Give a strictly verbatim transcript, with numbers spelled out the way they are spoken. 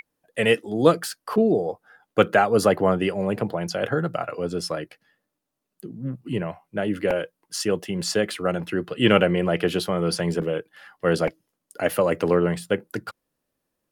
and it looks cool. But that was like one of the only complaints I had heard about it was it's like, you know, now you've got SEAL Team Six running through, you know what I mean? Like, it's just one of those things of it, whereas like, I felt like the Lord of the Rings, like the